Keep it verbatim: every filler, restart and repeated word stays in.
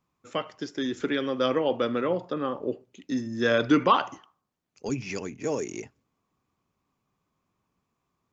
faktiskt i Förenade Arabemiraterna och i Dubai. Oj, oj, oj.